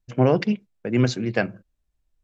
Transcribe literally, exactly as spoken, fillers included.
مراتي، فدي مسؤوليتي انا.